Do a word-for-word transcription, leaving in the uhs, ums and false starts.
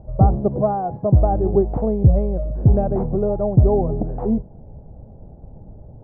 By surprise, somebody with clean hands, now they blood on yours. Eat